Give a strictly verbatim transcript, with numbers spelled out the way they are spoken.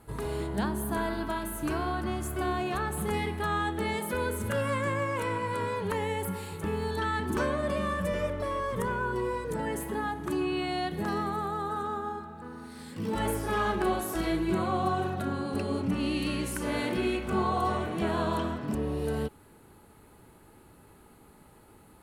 La salvación está ya cerca de sus fieles y la gloria habitará en nuestra tierra. Muéstranos, Señor, tu misericordia.